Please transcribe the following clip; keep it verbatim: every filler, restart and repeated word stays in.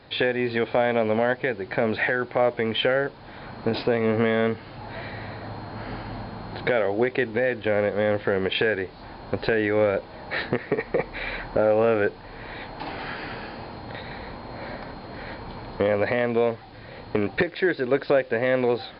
machetes you'll find on the market that comes hair popping sharp. This thing, man, it's got a wicked edge on it, man, for a machete. I'll tell you what. I love it. And the handle, in pictures it looks like the handle's